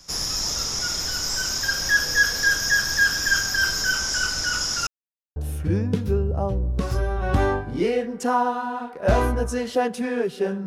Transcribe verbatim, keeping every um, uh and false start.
Flügel auf. Jeden Tag öffnet sich ein Türchen.